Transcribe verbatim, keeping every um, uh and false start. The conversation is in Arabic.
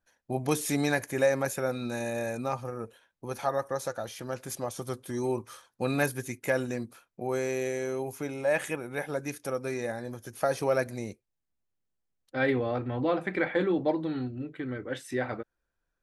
وتبص يمينك تلاقي مثلا آه، نهر، وبتحرك راسك على الشمال تسمع صوت الطيور والناس بتتكلم و... وفي الاخر الرحله دي افتراضيه، يعني ما بتدفعش ولا جنيه. ايوه الموضوع على فكره حلو، وبرضه ممكن ما يبقاش سياحه بس.